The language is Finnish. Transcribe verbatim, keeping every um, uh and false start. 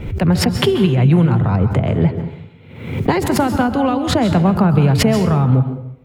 tämässä kiviä junaraiteille. Näistä saattaa tulla useita vakavia seuraamuksia.